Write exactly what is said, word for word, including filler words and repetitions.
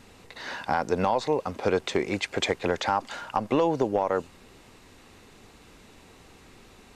uh, the nozzle and put it to each particular tap and blow the water